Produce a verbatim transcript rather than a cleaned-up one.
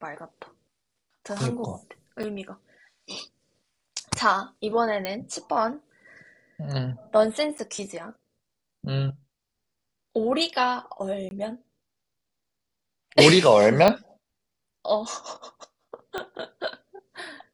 말 같아. 같은 한국어 같아. 의미가. 자, 이번에는 십 번 음. 넌센스 퀴즈야. 음. 오리가 얼면? 오리가 얼면? 어.